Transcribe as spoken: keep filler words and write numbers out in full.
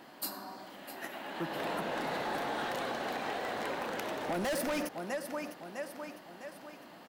When this week, when this week, when this week, when this week.